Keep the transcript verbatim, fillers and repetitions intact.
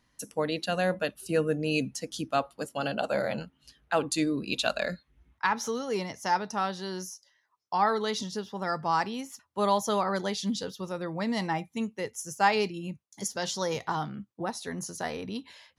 support each other, but feel the need to keep up with one another and outdo each other. Absolutely. And it sabotages our relationships with our bodies, but also our relationships with other women. I think that society, especially um, Western society,